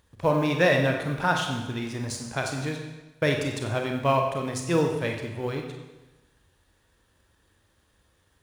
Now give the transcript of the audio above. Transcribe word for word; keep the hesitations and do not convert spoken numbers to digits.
Upon me then a compassion for these innocent passengers, fated to have embarked on this ill-fated voyage,